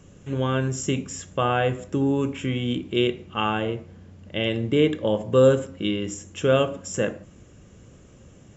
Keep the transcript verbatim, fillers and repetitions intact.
one six five two three eight I and date of birth is twelve September